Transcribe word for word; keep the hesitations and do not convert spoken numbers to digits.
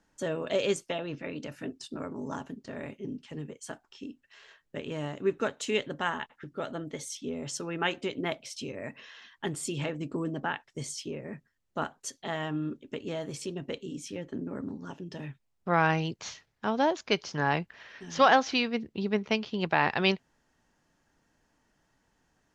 So it is very, very different to normal lavender in kind of its upkeep. But yeah, we've got two at the back. We've got them this year. So we might do it next year and see how they go in the back this year. But um, but yeah, they seem a bit easier than normal lavender. Right. Oh, that's good to know. Yeah. So what else have you been you've been thinking about? I mean,